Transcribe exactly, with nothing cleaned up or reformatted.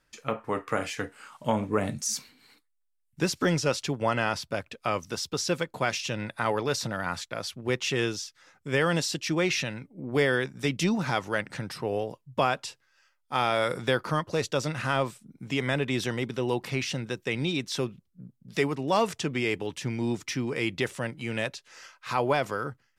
upward pressure on rents. This brings us to one aspect of the specific question our listener asked us, which is they're in a situation where they do have rent control, but uh, their current place doesn't have the amenities or maybe the location that they need. So they would love to be able to move to a different unit. However,